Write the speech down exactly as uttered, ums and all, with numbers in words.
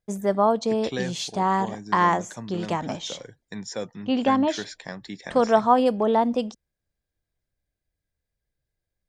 ازدواج بیشتر از گیلگمش. گیلگمش تره‌های بلند